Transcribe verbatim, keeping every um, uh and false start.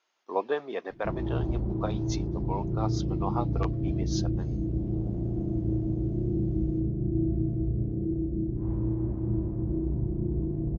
Plodem je nepravidelně pukající tobolka s mnoha drobnými semeny.